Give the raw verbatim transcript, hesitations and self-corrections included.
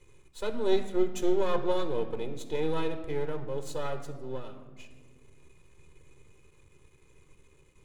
Suddenly, through two oblong openings, daylight appeared on both sides of the lounge.